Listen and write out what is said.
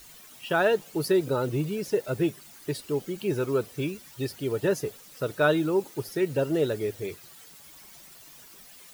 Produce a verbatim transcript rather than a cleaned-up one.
शायद उसे गांधीजी से अधिक इस टोपी की जरूरत थी, जिसकी वजह से सरकारी लोग उससे डरने लगे थे।